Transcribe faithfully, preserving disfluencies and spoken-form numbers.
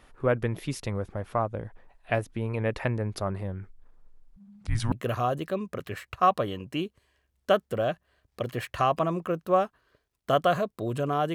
who had been feasting with my father, as being in attendance on him. विग्रहादिकं प्रतिष्ठापयन्ति तत्र प्रतिष्ठापनं कृत्वा ततः पूजनादि